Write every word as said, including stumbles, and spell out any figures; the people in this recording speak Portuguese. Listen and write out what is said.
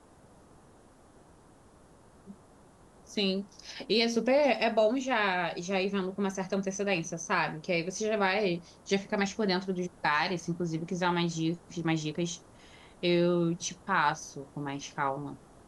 Sim. E é super, é bom já, já ir vendo com uma certa antecedência, sabe? Que aí você já vai, já fica mais por dentro dos lugares, se inclusive quiser mais dicas, mais dicas, eu te passo com mais calma.